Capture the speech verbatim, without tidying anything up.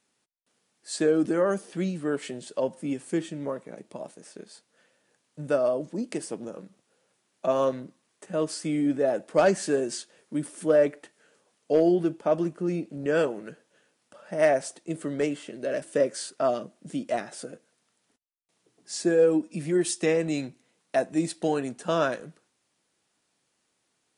So there are three versions of the efficient market hypothesis. The weakest of them um, tells you that prices reflect all the publicly known past information that affects uh, the asset. So if you're standing at this point in time,